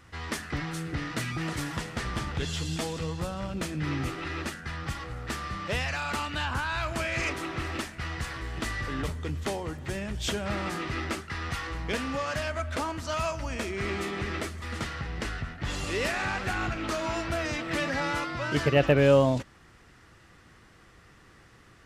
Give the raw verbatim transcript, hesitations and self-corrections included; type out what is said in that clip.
Get your motor running, head out on the highway, looking for adventure, and whatever comes our way. Yeah, darling, go make it happen. Y quería te veo